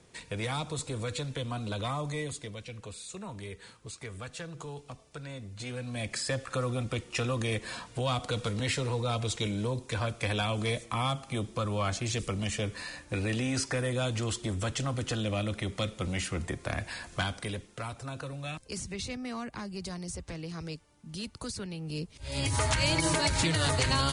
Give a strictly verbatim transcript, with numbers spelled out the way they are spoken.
यदि आप उसके वचन पे मन लगाओगे, उसके वचन को सुनोगे, उसके वचन को अपने जीवन में एक्सेप्ट करोगे, उन पे चलोगे, वो आपका परमेश्वर होगा, आप उसके लोग कहलाओगे, आपके ऊपर वो आशीष परमेश्वर रिलीज करेगा जो उसके वचनों पे चलने वालों के ऊपर परमेश्वर देता है। मैं आपके लिए प्रार्थना करूंगा। इस विषय में और आगे जाने से पहले हम एक गीत को सुनेंगे।